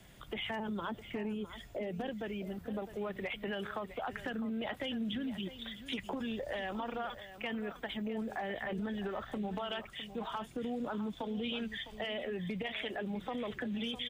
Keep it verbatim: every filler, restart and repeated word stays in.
اقتحام عسكري بربري من قبل قوات الاحتلال الخاصة. أكثر من مئتين جندي في كل مرة كانوا يقتحمون المسجد الأقصى المبارك، يحاصرون المصلين بداخل المصلى القبلي